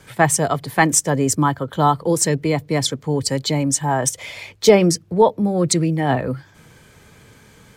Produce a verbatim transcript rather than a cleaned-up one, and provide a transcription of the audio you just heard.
Professor of Defence Studies, Michael Clarke, also B F B S reporter, James Hurst. James, what more do we know?